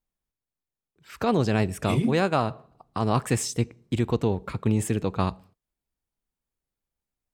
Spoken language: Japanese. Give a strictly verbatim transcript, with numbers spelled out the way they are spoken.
不可能じゃないですか。え親があのアクセスしていることを確認するとか、